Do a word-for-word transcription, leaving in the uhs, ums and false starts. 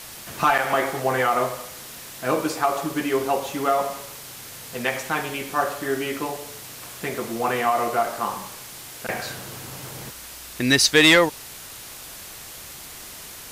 Hi, I'm Mike from one A Auto. I hope this how-to video helps you out. And next time you need parts for your vehicle, think of one A auto dot com. Thanks. In this video,